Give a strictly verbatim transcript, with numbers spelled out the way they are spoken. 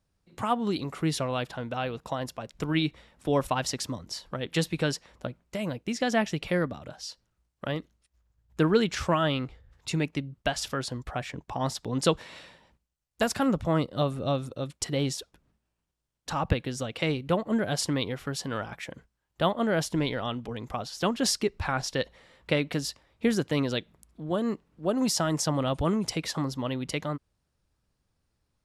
probably increase our lifetime value with clients by three, four, five, six months, right? Just because like, dang, like these guys actually care about us, right? They're really trying to make the best first impression possible. And so that's kind of the point of, of, of today's topic is like, hey, don't underestimate your first interaction. Don't underestimate your onboarding process. Don't just skip past it, okay? Because here's the thing is like, when when we sign someone up, when we take someone's money, we take on